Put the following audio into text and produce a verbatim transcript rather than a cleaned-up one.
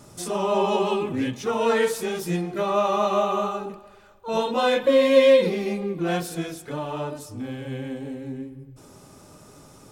Soul rejoices in God. All my being blesses God's name.